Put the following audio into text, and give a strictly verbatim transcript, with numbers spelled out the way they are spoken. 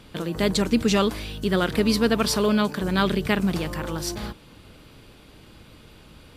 La Generalitat Jordi Pujol i de l'arquebisbe de Barcelona el cardenal Ricard Maria Carles.